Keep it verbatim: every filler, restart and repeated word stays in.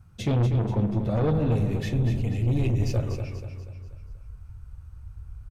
por computadora en la Dirección de Ingeniería y Desarrollo.